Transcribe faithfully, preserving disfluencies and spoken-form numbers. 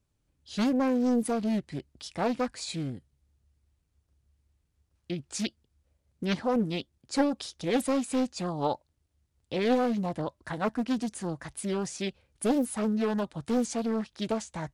ヒューマン・イン・ザ・ループ機械学習。いち、日本に長期経済成長を。エーアイ など科学技術を活用し、全産業のポテンシャルを引き出した